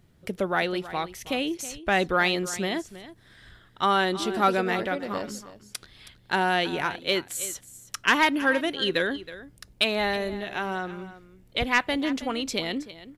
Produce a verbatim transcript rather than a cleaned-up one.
at the Riley Fox case by Brian Smith on Chicago Mag dot com. Uh, yeah, it's, I hadn't heard of it either, and um, it happened in twenty ten,